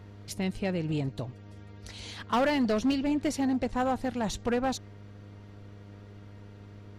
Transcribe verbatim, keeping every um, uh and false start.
resistencia del viento. Ahora en dos mil veinte se han empezado a hacer las pruebas